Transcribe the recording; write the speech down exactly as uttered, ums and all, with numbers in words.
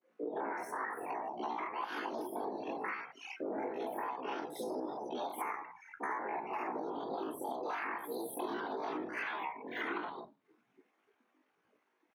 Your responsibility to make up the habits that you want. Luke is like nineteen and picks up while rebelling against a galaxy-spanning empire coming.